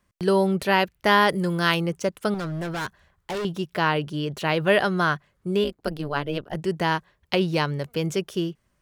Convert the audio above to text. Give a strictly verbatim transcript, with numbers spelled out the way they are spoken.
ꯂꯣꯡ ꯗ꯭ꯔꯥꯏꯕꯇ ꯅꯨꯡꯉꯥꯏꯅ ꯆꯠꯄ ꯉꯝꯅꯕ ꯑꯩꯒꯤ ꯀꯥꯔꯒꯤ ꯗ꯭ꯔꯥꯏꯚꯔ ꯑꯃ ꯅꯦꯛꯄꯒꯤ ꯋꯥꯔꯦꯞ ꯑꯗꯨꯗ ꯑꯩ ꯌꯥꯝꯅ ꯄꯦꯟꯖꯈꯤ꯫